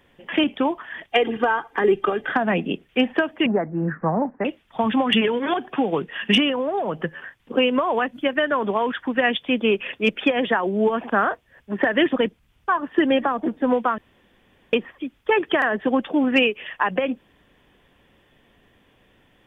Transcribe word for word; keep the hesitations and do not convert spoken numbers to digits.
très tôt, elle va à l'école travailler. Et sauf qu'il y a des gens, en fait, franchement, j'ai honte pour eux. J'ai honte. Vraiment, ouais, s'il y avait un endroit où je pouvais acheter des, des pièges à oursins, vous savez, j'aurais parsemé partout sur mon parc. Et si quelqu'un se retrouvait à Belle